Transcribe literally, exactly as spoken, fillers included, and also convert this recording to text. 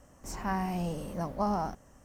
ใช่แล้วก็